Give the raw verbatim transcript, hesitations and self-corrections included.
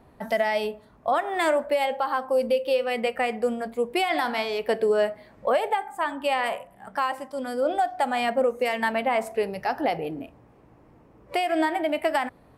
හතරයි ඔන්න රුපියල් පහකුයි දෙකේවයි දෙකයි දුන්නොත් රුපියල් නවයයි එකතුව ඔය දක් සංඛ්‍යා කාසි තුන දුන්නොත් තමයි අප රුපියල් නවයට අයිස්ක්‍රීම් එකක් ලැබෙන්නේ. තේරුණා නේද මේක ගන්න?